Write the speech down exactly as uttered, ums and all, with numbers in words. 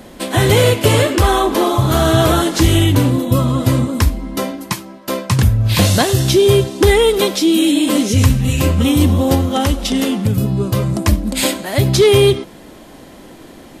Magic energy, libre à genoux. Magic.